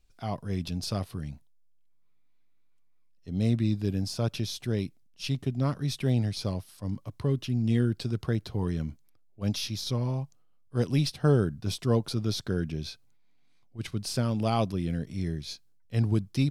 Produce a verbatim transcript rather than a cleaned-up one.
outrage and suffering. It may be that in such a strait she could not restrain herself from approaching nearer to the praetorium, whence she saw, or at least heard, the strokes of the scourges, which would sound loudly in her ears, and would deepen